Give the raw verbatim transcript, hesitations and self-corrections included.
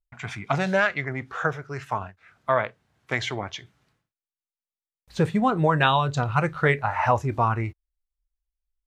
atrophy. Other than that, you're going to be perfectly fine. All right, thanks for watching. So if you want more knowledge on how to create a healthy body,